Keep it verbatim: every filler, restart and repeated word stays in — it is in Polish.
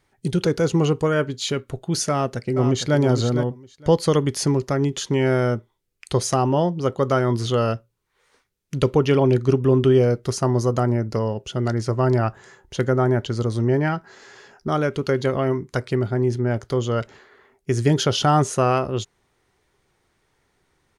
I tutaj też może pojawić się pokusa takiego A, myślenia, takiego że no, po co robić symultanicznie to samo, zakładając, że do podzielonych grup ląduje to samo zadanie do przeanalizowania, przegadania czy zrozumienia. No ale tutaj działają takie mechanizmy jak to, że jest większa szansa,